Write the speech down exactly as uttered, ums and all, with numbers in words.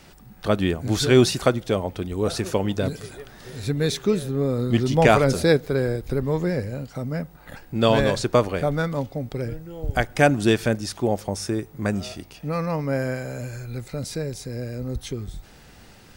traduire. Vous je... serez aussi traducteur, Antonio. Oh, c'est formidable. Je, je m'excuse de, de mon français très, très mauvais, hein, quand même. Non, mais non, c'est pas vrai. Quand même, on comprend. À Cannes, vous avez fait un discours en français magnifique. Non, non, mais le français, c'est une autre chose.